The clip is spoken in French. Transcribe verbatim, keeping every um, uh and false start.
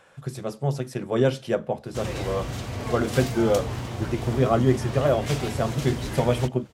que c'est vachement, c'est vrai que c'est le voyage qui apporte ça, je trouve, euh, tu vois, le fait de, euh, de découvrir un lieu, et cetera. Et en fait, c'est un truc qui sort vachement de